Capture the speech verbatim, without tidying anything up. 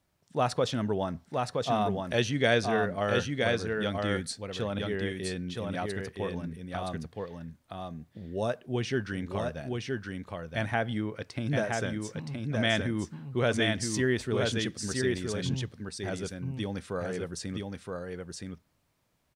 Last question number one. Last question um, number one. As you guys are, um, are as you guys whatever, are young are, dudes whatever, chilling young here dudes in, chilling in the outskirts of Portland. In, in the outskirts um, of Portland. Um, what was your dream car what then? Was your dream car then? And have you attained and that? Have sense? you attained that? A man sense? who who has a, man a who, serious relationship with Mercedes, serious relationship with Mercedes, and the only Ferrari I've ever seen. The only Ferrari I've ever seen with